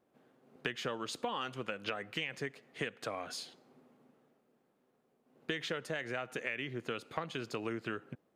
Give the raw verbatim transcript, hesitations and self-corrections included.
Big Show responds with a gigantic hip toss. Big Show tags out to Eddie, who throws punches to Luther.